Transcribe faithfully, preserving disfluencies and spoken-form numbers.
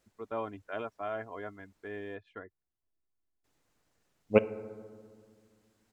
el protagonista de la saga es obviamente Shrek. Bueno,